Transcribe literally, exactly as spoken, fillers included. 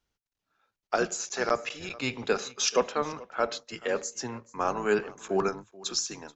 Als Therapie gegen das Stottern hat die Ärztin Manuel empfohlen, zu singen.